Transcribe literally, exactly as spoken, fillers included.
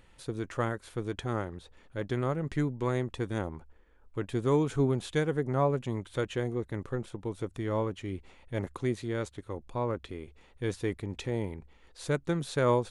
of the tracts for the times. I do not impute blame to them, but to those who, instead of acknowledging such Anglican principles of theology and ecclesiastical polity as they contain, set themselves